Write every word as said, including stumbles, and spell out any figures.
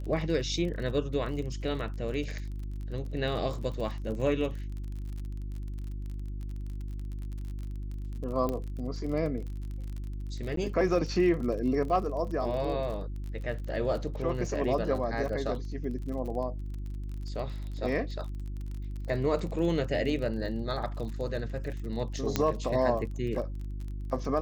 واحد وعشرين انا برضو عندي مشكلة مع التواريخ. انا ممكن انا اخبط واحدة. فايلر. غلط. موسيماني. موسيماني. كايزر تشيف اللي بعد القضية على طول. اه دي كانت اي وقت مش هو كورونا كسب القضية تقريبا او وبعديها حاجة. كايزر صح تشيف الاتنين ورا بعض. صح صح ايه صح. كان وقت كورونا تقريبا لان الملعب كان فاضي، انا فاكر في الماتش وما بالظبط كانش فيه حد اه كتير. ف- كان في